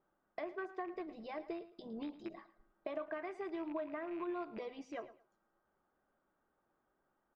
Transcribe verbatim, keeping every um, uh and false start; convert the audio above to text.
Es bastante brillante y nítida, pero carece de un buen ángulo de visión.